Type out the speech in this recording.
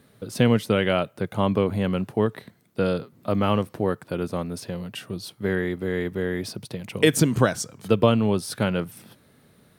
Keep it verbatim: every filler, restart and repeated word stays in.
The sandwich that I got, the combo ham and pork, the amount of pork that is on the sandwich was very, very, very substantial. It's impressive. The bun was kind of